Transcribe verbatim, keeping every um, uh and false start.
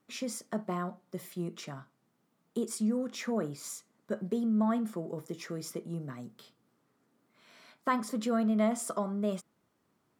anxious about the future. It's your choice, but be mindful of the choice that you make. Thanks for joining us on this